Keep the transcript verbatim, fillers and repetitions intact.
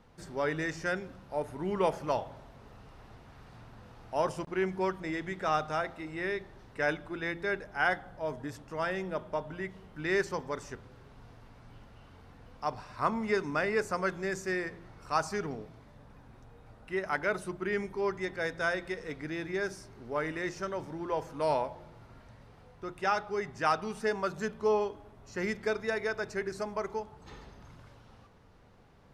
Violation of rule of law. और supreme court ने यह भी कहा था कि ये calculated act of destroying a public place of worship. अब हम ये मैं ये समझने से खासिर हूँ कि अगर सुप्रीम कोर्ट ये कहता है कि एग्रेरियस violation of rule of law, तो क्या कोई जादू से मस्जिद को शहीद कर दिया गया था छह दिसंबर को?